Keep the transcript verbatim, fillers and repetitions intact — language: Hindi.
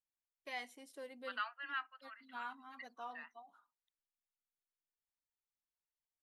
कैसी स्टोरी? बताऊं फिर मैं आपको बिल्कुल। थोड़ी हाँ स्टोरी हाँ, बताओ बताओ।